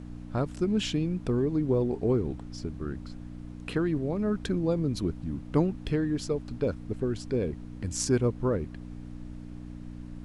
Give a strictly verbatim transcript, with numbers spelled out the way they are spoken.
"Have the machine thoroughly well oiled," said Briggs. "Carry one or two lemons with you. Don't tear yourself to death the first day. And sit upright."